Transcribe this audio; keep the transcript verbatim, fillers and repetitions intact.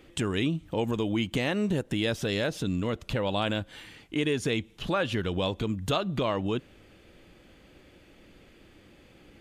victory over the weekend at the S A S in North Carolina. It is a pleasure to welcome Doug Garwood.